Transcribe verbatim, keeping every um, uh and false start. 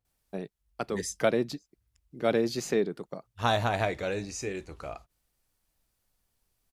はい。あと、です。ガレージ、ガレージセールとか。はいはいはい、ガレージセールとか。